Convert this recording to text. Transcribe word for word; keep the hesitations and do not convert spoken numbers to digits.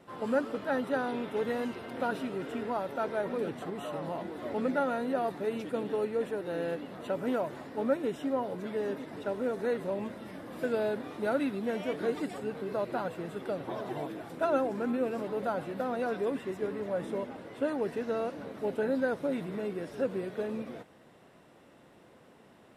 我们不但像昨天大溪谷计划大概会有雏形哈，我们当然要培育更多优秀的小朋友，我们也希望我们的小朋友可以从这个苗栗里面就可以一直读到大学是更好的哈。当然我们没有那么多大学，当然要留学就另外说。所以我觉得我昨天在会议里面也特别跟